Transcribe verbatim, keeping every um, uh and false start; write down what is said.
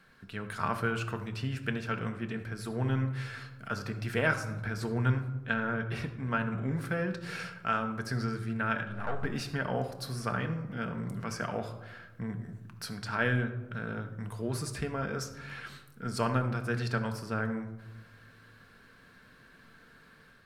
Geografisch, kognitiv bin ich halt irgendwie den Personen, also den diversen Personen äh, in meinem Umfeld, ähm, beziehungsweise wie nah erlaube ich mir auch zu sein, ähm, was ja auch m, zum Teil äh, ein großes Thema ist, sondern tatsächlich dann auch zu sagen,